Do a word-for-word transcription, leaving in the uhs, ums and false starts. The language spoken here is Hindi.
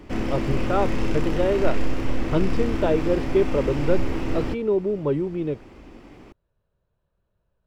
अभिशाप हट जाएगा। हंसिन टाइगर्स के प्रबंधक अकिनोबु मयूमी ने